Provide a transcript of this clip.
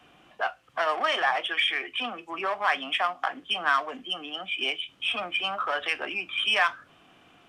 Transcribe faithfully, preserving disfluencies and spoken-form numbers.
的。呃，未来就是进一步优化营商环境啊，稳定民营企业信心和这个预期啊。